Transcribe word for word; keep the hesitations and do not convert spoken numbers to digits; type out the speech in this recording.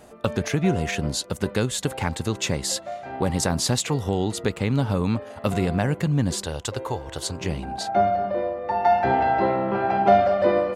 of the tribulations of the ghost of Canterville Chase, when his ancestral halls became the home of the American minister to the court of Saint James.